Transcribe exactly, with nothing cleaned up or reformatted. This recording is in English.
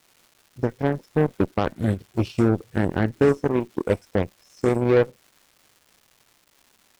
The Transport Department issued an advisory to expect severe